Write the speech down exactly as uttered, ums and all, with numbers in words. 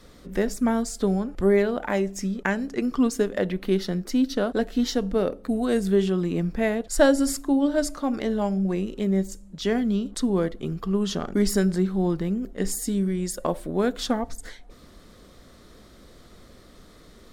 This milestone, Braille, I T, and inclusive education teacher Lakeisha Burke, who is visually impaired, says the school has come a long way in its journey toward inclusion, recently holding a series of workshops